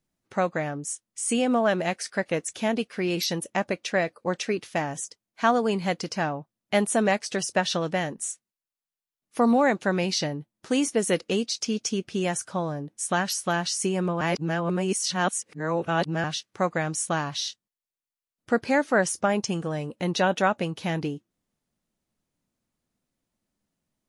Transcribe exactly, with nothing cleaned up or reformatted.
Programs: C M O M X Cricket's Candy Creations Epic Trick or Treat Fest, Halloween Head to Toe, and some extra special events. For more information, please visit h t t p s colon slash slash c m o i m o m i s h program slash. Prepare for a spine-tingling and jaw-dropping candy